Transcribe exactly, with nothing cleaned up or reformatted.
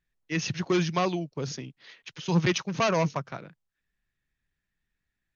Esse tipo de coisa de maluco, assim. Tipo, sorvete com farofa, cara.